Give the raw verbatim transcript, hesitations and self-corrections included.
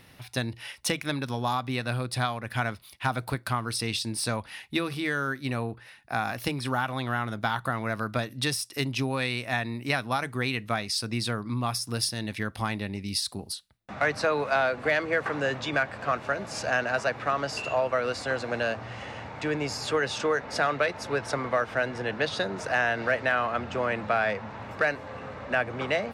and taking them to the lobby of the hotel to kind of have a quick conversation. So you'll hear, you know, uh, things rattling around in the background, whatever, but just enjoy. And yeah, a lot of great advice. So these are must listen if you're applying to any of these schools. All right. So uh, Graham here from the G MAC conference. And as I promised all of our listeners, I'm going to doing these sort of short sound bites with some of our friends in admissions. And right now I'm joined by Brent Nagamine.